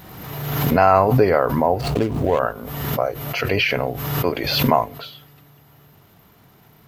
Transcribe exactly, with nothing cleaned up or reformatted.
Now they are mostly worn by traditional Buddhist monks.